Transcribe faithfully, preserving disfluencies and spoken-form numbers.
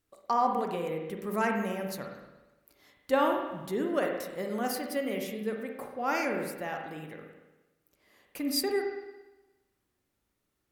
obligated to provide an answer. Don't do it unless it's an issue that requires that leader. Consider